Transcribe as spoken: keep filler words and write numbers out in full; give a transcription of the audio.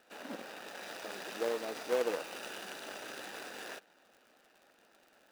Very nice brother.